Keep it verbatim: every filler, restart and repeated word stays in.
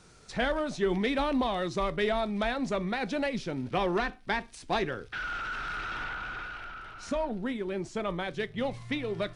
Terrors you meet on Mars are beyond man's imagination. The rat-bat spider. So real in Cinemagic, you'll feel the